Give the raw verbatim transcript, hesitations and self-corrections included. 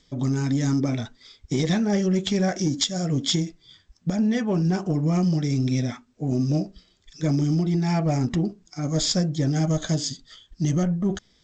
n'alyambala era n'ayolekera ekyalo kye. Banne bonna olwamulengera omwo nga mwe muli n'abantu abasajja n'abakazi ne badduka